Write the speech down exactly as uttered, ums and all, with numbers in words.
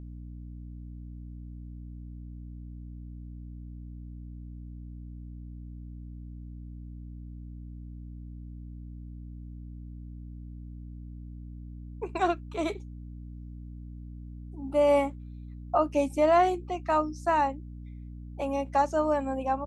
Ok. De, ok, si el agente causal, en el caso, bueno, digamos